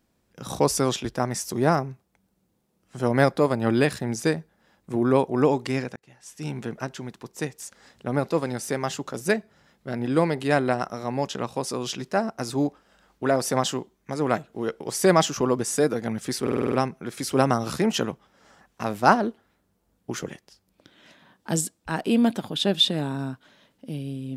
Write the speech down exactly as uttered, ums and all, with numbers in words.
חוסר שליטה מסוים, ואומר, טוב, אני הולך עם זה, והוא לא, הוא לא אוגר את הכעסים, ועד שהוא מתפוצץ, לא אומר, טוב, אני עושה משהו כזה, ואני לא מגיע לרמות של החוסר שליטה, אז הוא אולי עושה משהו, מה זה אולי? הוא עושה משהו שהוא לא בסדר, גם לפי סולם, לפי סולם הערכים שלו, אבל הוא שולט. אז האם אתה חושב שה...